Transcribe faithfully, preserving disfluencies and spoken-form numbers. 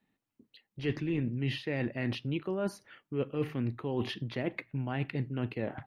Jacqueline, Michelle and Nicholas were often called Jack, Mike and Nokia.